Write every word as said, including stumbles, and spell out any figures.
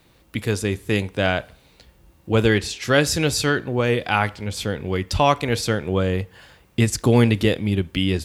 because they think that whether it's dressed in a certain way, act in a certain way, talk in a certain way, it's going to get me to be as